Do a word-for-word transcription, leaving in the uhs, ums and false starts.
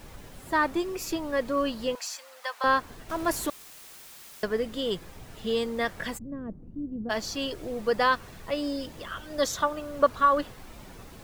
ꯆꯥꯗꯤꯡꯁꯤꯡ ꯑꯗꯨ ꯌꯦꯡꯁꯤꯟꯗꯕ ꯑꯃꯁꯨꯡ ꯗꯕꯗꯒꯤ ꯍꯦꯟꯅ ꯈꯥꯖꯅꯥ ꯊꯤꯔꯤꯕ ꯑꯁꯤ ꯎꯕꯗ ꯑꯩ ꯌꯥꯝꯅ ꯁꯥꯎꯅꯤꯡꯕ ꯐꯥꯎꯏ꯫